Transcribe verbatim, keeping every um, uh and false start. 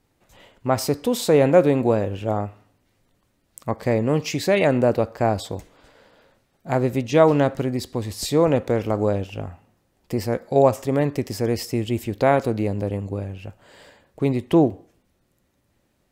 Ma se tu sei andato in guerra, ok, non ci sei andato a caso, avevi già una predisposizione per la guerra, ti o altrimenti ti saresti rifiutato di andare in guerra. Quindi tu